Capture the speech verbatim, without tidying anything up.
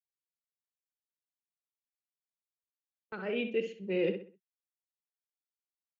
あ、いいですね。